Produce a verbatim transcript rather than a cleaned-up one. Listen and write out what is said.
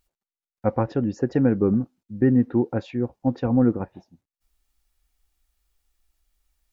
À partir du septième album, Benéteau assure entièrement le graphisme.